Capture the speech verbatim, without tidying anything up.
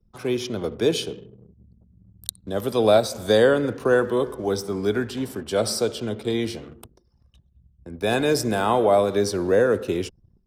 creation of a bishop. Nevertheless, there in the prayer book was the liturgy for just such an occasion. And then as now, while it is a rare occasion,